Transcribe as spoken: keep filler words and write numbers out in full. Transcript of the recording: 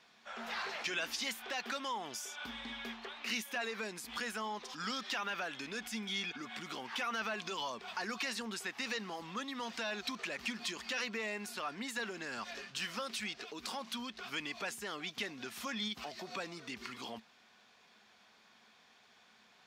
Que la fiesta commence! Crystal Events présente le carnaval de Notting Hill, le plus grand carnaval d'Europe. À l'occasion de cet événement monumental, toute la culture caribéenne sera mise à l'honneur. Du vingt-huit au trente août, venez passer un week-end de folie en compagnie des plus grands